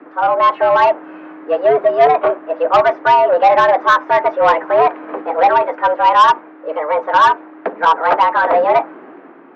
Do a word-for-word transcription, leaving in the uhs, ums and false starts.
Total natural light. You use the unit. If you overspray and you get it onto the top surface, you want to clean it. It literally just comes right off. You can rinse it off, drop it right back onto the unit.